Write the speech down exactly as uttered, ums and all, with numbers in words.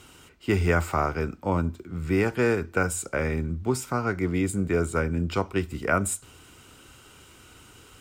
hierher fahren. Und wäre das ein Busfahrer gewesen, der seinen Job richtig ernst